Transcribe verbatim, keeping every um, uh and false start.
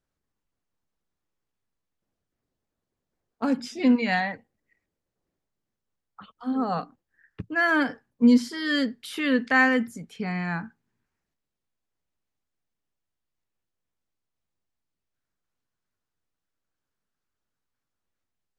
哦，去年哦，那你是去待了几天呀？